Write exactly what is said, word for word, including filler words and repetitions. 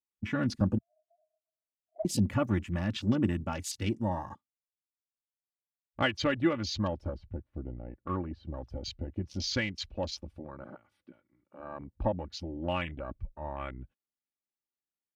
insurance company and coverage match limited by state law. All right, so I do have a smell test pick for tonight, early smell test pick. It's the Saints plus the four and a half. Um, Publix lined up on